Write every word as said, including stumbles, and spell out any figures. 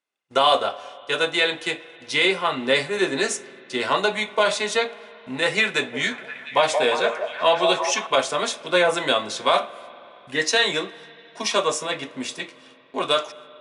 Dağda ya da diyelim ki Ceyhan Nehri dediniz. Ceyhan da büyük başlayacak. Nehir de büyük başlayacak. Ama burada küçük başlamış. Bu da yazım yanlışı var. Geçen yıl Kuşadası'na gitmiştik. Burada